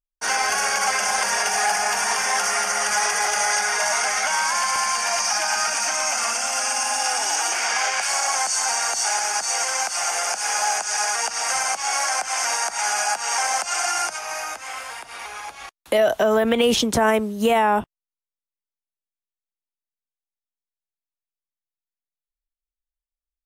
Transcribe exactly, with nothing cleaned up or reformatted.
Uh, elimination time, yeah.